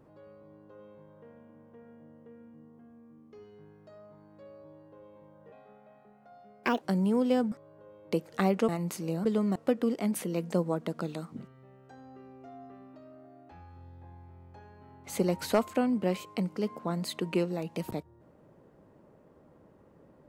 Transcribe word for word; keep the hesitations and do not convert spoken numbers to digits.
Add a new layer. Take eyedrops layer below mapper tool and select the watercolor. Select soft round brush and click once to give light effect.